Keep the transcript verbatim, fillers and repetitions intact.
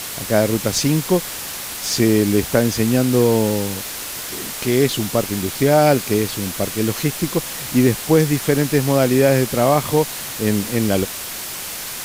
acá de Ruta cinco, se le está enseñando qué es un parque industrial, qué es un parque logístico, y después diferentes modalidades de trabajo en, en la